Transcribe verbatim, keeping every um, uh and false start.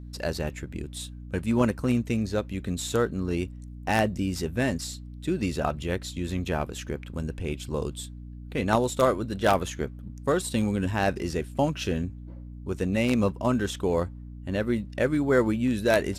as attributes. But if you want to clean things up, you can certainly add these events to these objects using JavaScript when the page loads. Okay, now we'll start with the JavaScript. First thing we're going to have is a function with a name of underscore, and every everywhere we use that, it's